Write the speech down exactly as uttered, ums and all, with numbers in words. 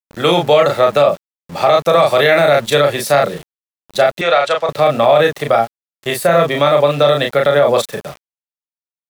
Blue bird ହ୍ରଦ ଭାରତର ହରିୟାଣା ରାଜ୍ୟର ହିସାରରେ ଜାତୀୟ ରାଜପଥ ନଅରେ ଥିବା ହିସାର ବିମାନବନ୍ଦର ନିକଟରେ ଅବସ୍ଥିତ।